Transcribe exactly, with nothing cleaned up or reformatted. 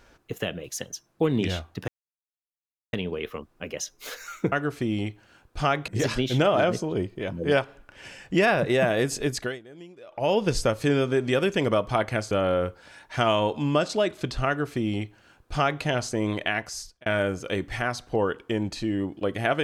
if that makes sense, or niche, yeah. depending away from, I guess. Photography podcast. Yeah. No, absolutely. Yeah. Yeah. Yeah. Yeah. It's, it's great. I mean, all this stuff, you know, the, the other thing about podcasts, uh, how much like photography, podcasting acts as a passport into like having